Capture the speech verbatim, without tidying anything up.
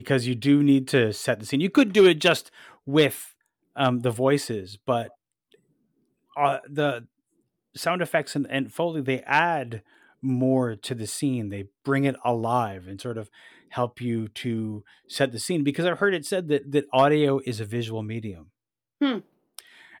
because you do need to set the scene. You could do it just with um, the voices, but uh, the sound effects and, and Foley, they add more to the scene. They bring it alive and sort of help you to set the scene, because I've heard it said that, that audio is a visual medium. Hmm.